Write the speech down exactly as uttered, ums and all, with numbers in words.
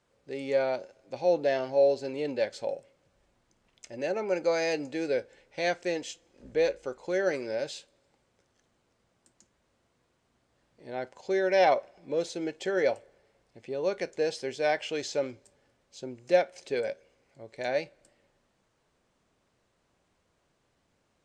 the, uh, the hold down holes in the index hole. And then I'm going to go ahead and do the half inch bit for clearing this. And I've cleared out most of the material. If you look at this, there's actually some some depth to it. Okay?